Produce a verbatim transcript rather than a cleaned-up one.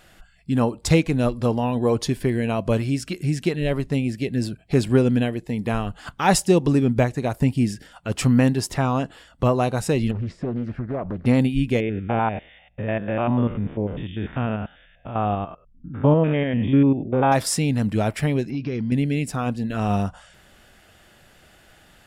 you know, taking the, the long road to figuring it out, but he's get, he's getting everything. He's getting his, his rhythm and everything down. I still believe in Bektic. I think he's a tremendous talent, but like I said, you know, he still needs to figure out. But Danny Ige is a guy that, that I'm looking for to just kind of uh, go in there and do what I've seen him do. I've trained with Ige many, many times, and uh,